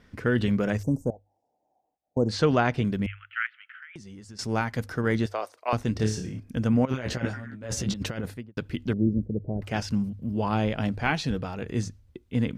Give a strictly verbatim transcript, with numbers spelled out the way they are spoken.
encouraging, but I think that what is so lacking to me and what drives me crazy is this lack of courageous authenticity. And the more that I try to hone the message and try to figure the the reason for the podcast and why I'm passionate about it is, and it